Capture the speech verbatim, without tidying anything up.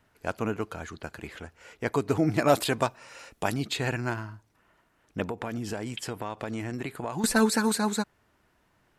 Já to nedokážu tak rychle, jako to uměla třeba paní Černá, nebo paní Zajícová, paní Hendrichová. Husa, husa, husa, husa.